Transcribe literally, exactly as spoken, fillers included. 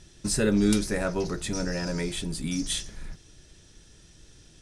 set of moves, they have over two hundred animations each.